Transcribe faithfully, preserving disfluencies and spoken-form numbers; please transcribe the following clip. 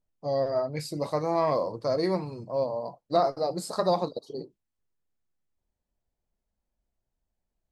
آه ميسي اللي خدها تقريبا. اه آه. لا لا، ميسي خدها واحد وعشرين.